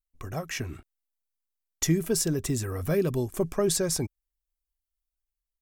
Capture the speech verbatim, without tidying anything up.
production. Two facilities are available for process and